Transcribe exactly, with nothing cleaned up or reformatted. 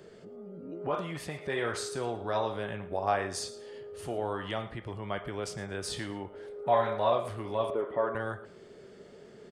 whether you think they are still relevant and wise for young people who might be listening to this, who are in love, who love their partner,